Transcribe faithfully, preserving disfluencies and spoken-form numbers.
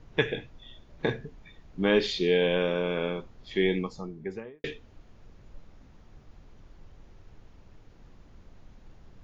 ماشي. آه، فين مثلا الجزائر؟